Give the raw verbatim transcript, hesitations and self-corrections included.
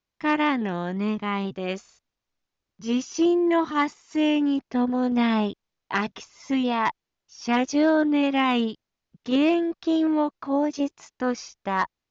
からのお願いです。地震の発生に伴い、空き巣や車上狙い、義援金を口実とした